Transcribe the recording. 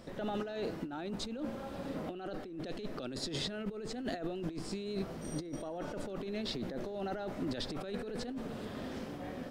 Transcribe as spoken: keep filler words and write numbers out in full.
একটা মামলায় নাইন ছিল, ওনারা তিনটাকেই কনস্টিটিউশনাল বলেছেন এবং ডিসির যে পাওয়ারটা ফোরটিনে সেইটাকেও ওনারা জাস্টিফাই করেছেন।